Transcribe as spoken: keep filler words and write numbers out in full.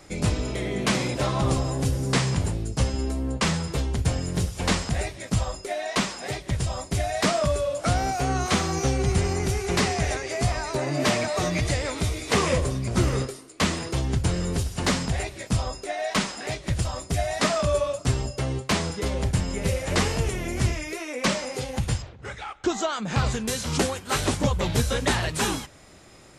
I'm housing this joint like a brother with an attitude.